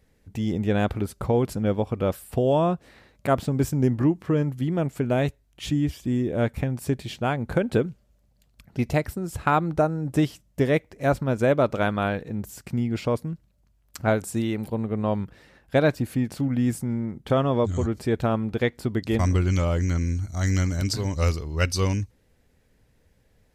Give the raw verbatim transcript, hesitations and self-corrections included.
die Indianapolis Colts in der Woche davor. Gab es so ein bisschen den Blueprint, wie man vielleicht Chiefs, die äh, Kansas City schlagen könnte. Die Texans haben dann sich direkt erstmal selber dreimal ins Knie geschossen, als sie im Grunde genommen relativ viel zuließen, Turnover ja. produziert haben, direkt zu Beginn. Fumble in der eigenen, eigenen Endzone, also Red Zone.